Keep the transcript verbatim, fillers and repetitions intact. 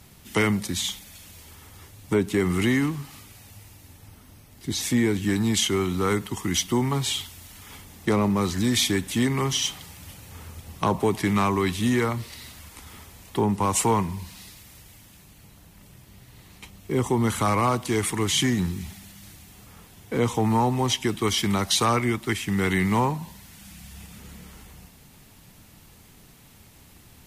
Πέμπτης Δεκεμβρίου της Θείας Γεννήσεως, δηλαδή του Χριστού μας, για να μας λύσει εκείνος από την αλογία των παθών. Έχουμε χαρά και ευφροσύνη, έχουμε όμως και το συναξάριο το χειμερινό,